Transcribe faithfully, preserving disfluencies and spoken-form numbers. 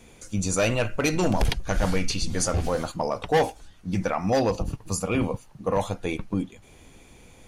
И дизайнер придумал, как обойтись без отбойных молотков, гидромолотов, взрывов, грохота и пыли.